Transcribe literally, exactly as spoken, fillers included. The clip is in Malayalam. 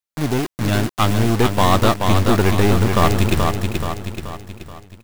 മുതൽ ഞാൻ അങ്ങയുടെ പാത പിന്തുടരട്ടെ എന്ന് പ്രാർത്ഥിക്കുന്നു.